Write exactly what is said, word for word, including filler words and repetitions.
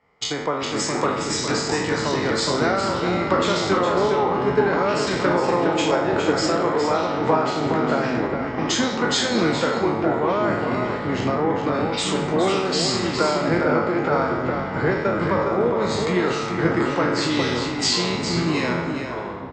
Полицейской безпеки Соловья Соля. И подчас перемог від делегації правоправного чоловіка так само була важним питанням. Чим причиною такої поваги міжнародної супольності та гэтага питання? Гэта выбарковы збег гэтых падзей ці не?